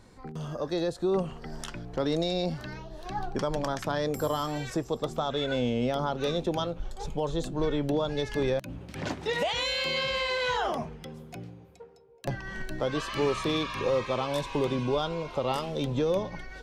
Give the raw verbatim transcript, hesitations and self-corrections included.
Oke guysku, kali ini kita mau ngerasain kerang seafood Lestari nih, yang harganya cuman seporsi sepuluh ribuan guysku ya. Damn! Tadi seporsi uh, kerangnya sepuluh ribuan, kerang hijau.